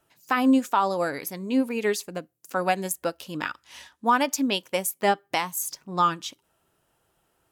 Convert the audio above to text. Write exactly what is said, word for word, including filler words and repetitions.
find new followers and new readers for the for when this book came out. Wanted to make this the best launch